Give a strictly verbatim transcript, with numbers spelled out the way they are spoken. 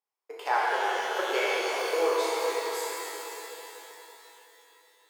The captain of a gang of horse thieves.